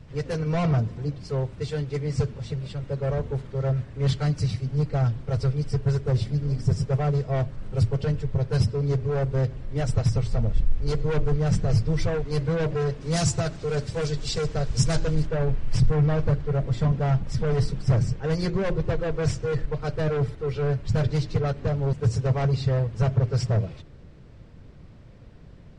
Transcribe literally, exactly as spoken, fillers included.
Nie ten moment w lipcu tysiąc dziewięćset osiemdziesiątego roku, w którym mieszkańcy Świdnika, pracownicy P Z L Świdnik zdecydowali o rozpoczęciu protestu, nie byłoby miasta z tożsamością, nie byłoby miasta z duszą, nie byłoby miasta, które tworzy dzisiaj tak znakomitą wspólnotę, która osiąga swoje sukcesy. Ale nie byłoby tego bez tych bohaterów, którzy czterdzieści lat temu zdecydowali się zaprotestować.